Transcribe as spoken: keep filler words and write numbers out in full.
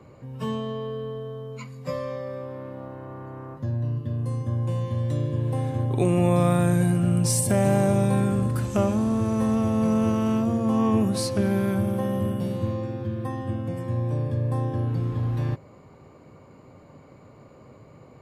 One step closer.